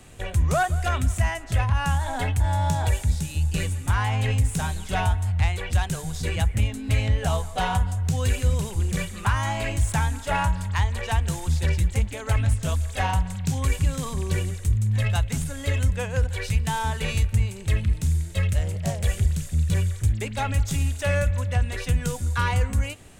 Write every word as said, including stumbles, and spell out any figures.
Run come Sandra, she is my Sandra, and I know she a me lover for you, my Sandra, and I know she she take care of my structure for you. Cause this little girl, she not leave me, hey, hey. Because me treat her good and make she look irate.